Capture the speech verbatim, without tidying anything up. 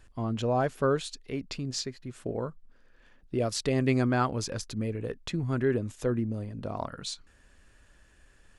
On July first, eighteen sixty-four, the outstanding amount was estimated at two hundred thirty million dollars.